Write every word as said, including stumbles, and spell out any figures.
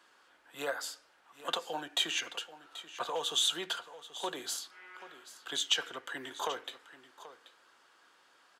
Yes, not only t-shirt, but also sweater, hoodies. Please check the printing quality.